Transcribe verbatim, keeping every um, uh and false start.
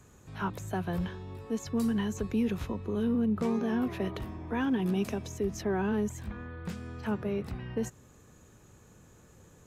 Top seven. This woman has a beautiful blue and gold outfit. Brown eye makeup suits her eyes. Top eight. This